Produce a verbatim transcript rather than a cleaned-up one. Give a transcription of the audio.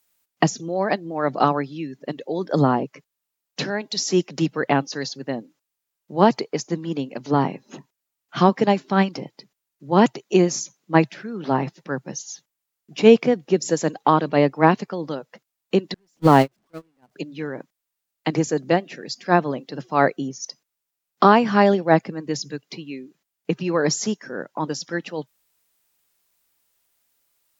as more and more of our youth and old alike turn to seek deeper answers within. What is the meaning of life? How can I find it? What is my true life purpose? Jacob gives us an autobiographical look into his life growing up in Europe and his adventures traveling to the Far East. I highly recommend this book to you if you are a seeker on the spiritual